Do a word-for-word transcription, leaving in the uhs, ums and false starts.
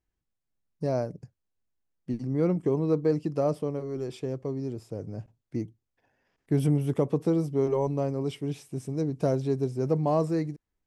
Yani bilmiyorum ki, onu da belki daha sonra böyle şey yapabiliriz seninle. Bir gözümüzü kapatırız, böyle online alışveriş sitesinde bir tercih ederiz ya da mağazaya gidip